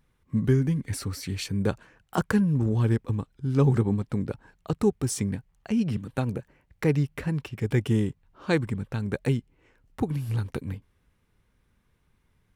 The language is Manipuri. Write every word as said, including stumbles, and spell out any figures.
ꯕꯤꯜꯗꯤꯡ ꯑꯦꯁꯣꯁꯤꯌꯦꯁꯟꯗ ꯑꯀꯟꯕ ꯋꯥꯔꯦꯞ ꯑꯃ ꯂꯧꯔꯕ ꯃꯇꯨꯡꯗ ꯑꯇꯣꯞꯄꯁꯤꯡꯅ ꯑꯩꯒꯤ ꯃꯇꯥꯡꯗ ꯀꯔꯤ ꯈꯟꯈꯤꯒꯗꯒꯦ ꯍꯥꯏꯕꯒꯤ ꯃꯇꯥꯡꯗ ꯑꯩ ꯄꯨꯛꯅꯤꯡ ꯂꯥꯡꯇꯛꯅꯩ꯫